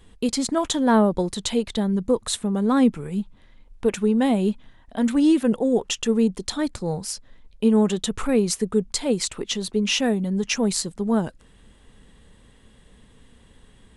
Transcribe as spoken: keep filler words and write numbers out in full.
It is not allowable to take down the books from a library, but we may, and we even ought to read the titles, in order to praise the good taste which has been shown in the choice of the work.